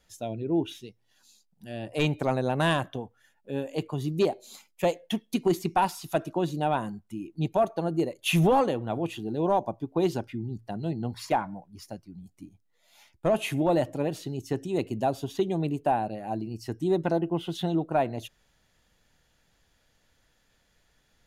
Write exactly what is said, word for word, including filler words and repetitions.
stavano i russi, eh, entra nella NATO eh, e così via. Cioè tutti questi passi faticosi in avanti mi portano a dire ci vuole una voce dell'Europa più coesa, più unita. Noi non siamo gli Stati Uniti, però ci vuole attraverso iniziative che dal sostegno militare alle iniziative per la ricostruzione dell'Ucraina